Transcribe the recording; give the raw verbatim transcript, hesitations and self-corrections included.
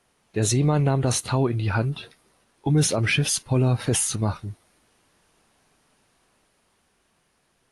Der Seemann nahm das Tau in die Hand, um es am Schiffspoller festzumachen.